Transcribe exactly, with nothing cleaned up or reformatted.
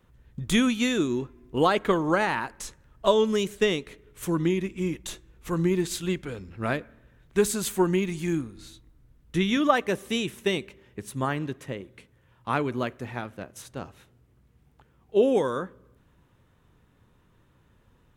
Do you, like a rat, only think, for me to eat, for me to sleep in, right? This is for me to use. Do you, like a thief, think, it's mine to take? I would like to have that stuff. Or